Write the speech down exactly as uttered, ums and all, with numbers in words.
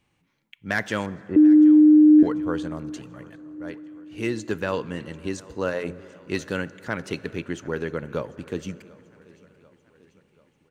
Mac Jones is an important person on the team right now, right? His development and his play is going to kind of take the Patriots where they're going to go, because you